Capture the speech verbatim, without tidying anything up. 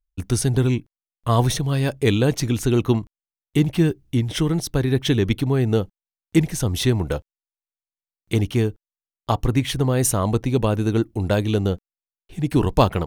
Health സെന്ററിൽ ആവശ്യമായ എല്ലാ ചികിത്സകൾക്കും എനിക്ക് ഇൻഷുറൻസ് പരിരക്ഷ ലഭിക്കുമോ എന്ന് എനിക്ക് സംശയമുണ്ട്. എനിക്ക് അപ്രതീക്ഷിതമായ സാമ്പത്തിക ബാധ്യതകൾ ഉണ്ടാകില്ലെന്ന് എനിക്ക് ഉറപ്പാക്കണം.